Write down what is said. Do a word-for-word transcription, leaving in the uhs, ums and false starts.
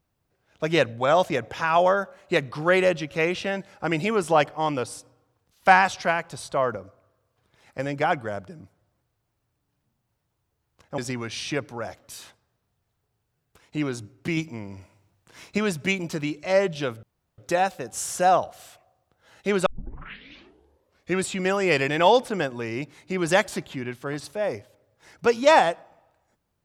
Like he had wealth, he had power, he had great education. I mean, he was like on the fast track to stardom. And then God grabbed him as he was shipwrecked. He was beaten. He was beaten to the edge of death itself. He was, he was humiliated, and ultimately, he was executed for his faith. But yet,